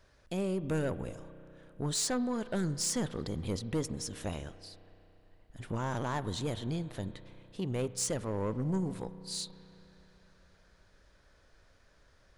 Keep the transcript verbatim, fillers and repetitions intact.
A. Burwell was somewhat unsettled in his business affairs, and while I was yet an infant, he made several removals.